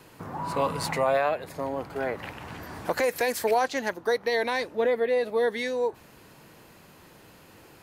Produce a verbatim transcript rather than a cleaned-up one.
So let this dry out. It's gonna look great. Okay, thanks for watching. Have a great day or night, whatever it is, wherever you